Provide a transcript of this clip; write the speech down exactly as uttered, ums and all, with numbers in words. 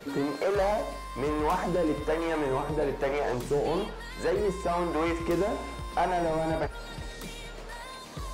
تنقلها من واحدة للتانية من واحدة للتانية and so on زي الساوند ويف كده. انا لو انا